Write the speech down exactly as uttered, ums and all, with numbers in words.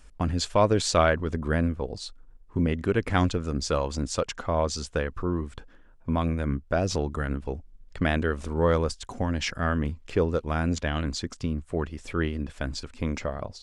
On his father's side were the Grenvilles, who made good account of themselves in such cause as they approved, among them Basil Grenville, commander of the Royalist Cornish army, killed at Lansdowne in sixteen forty-three in defence of King Charles.